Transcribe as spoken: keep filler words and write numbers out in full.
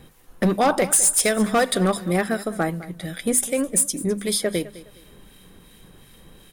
Im Ort existieren heute noch mehrere Weingüter, Riesling ist die übliche Rebsorte.